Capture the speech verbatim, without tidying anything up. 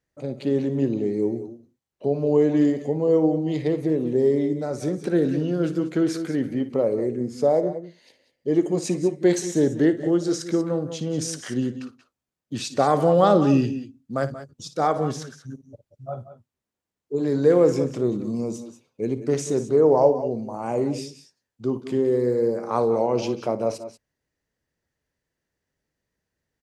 com que ele me leu, como, ele, como eu me revelei nas entrelinhas do que eu escrevi para ele, sabe? Ele conseguiu perceber coisas que eu não tinha escrito. Estavam ali, mas não estavam escritas. Ele leu as entrelinhas, ele percebeu algo mais do que a lógica das